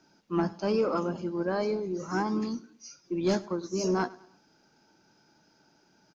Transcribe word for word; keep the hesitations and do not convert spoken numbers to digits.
Matayo, Abaheburayo, Yohani, Ibyakozwe na